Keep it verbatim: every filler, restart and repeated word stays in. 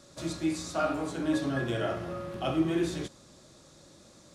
तीस साल से नहीं सुनाई दे रहा था, अभी मेरी